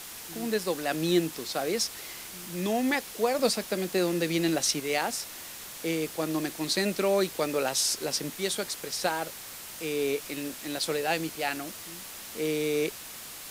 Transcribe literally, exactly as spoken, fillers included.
como un desdoblamiento, ¿sabes? No me acuerdo exactamente de dónde vienen las ideas. Eh, cuando me concentro y cuando las, las empiezo a expresar eh, en, en la soledad de mi piano, eh,